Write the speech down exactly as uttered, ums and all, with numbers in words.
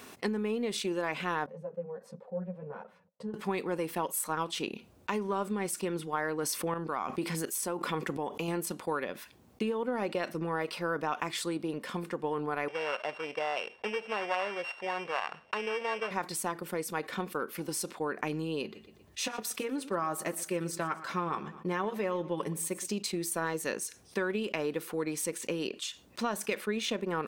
And the main issue that I have is that they weren't supportive enough to the point where they felt slouchy. I love my Skims wireless form bra because it's so comfortable and supportive. The older I get, the more I care about actually being comfortable in what I wear every day. And with my wireless form bra, I no longer have to sacrifice my comfort for the support I need. Shop Skims bras at skims dot com, now available in sixty-two sizes, thirty A to forty-six H. Plus, get free shipping on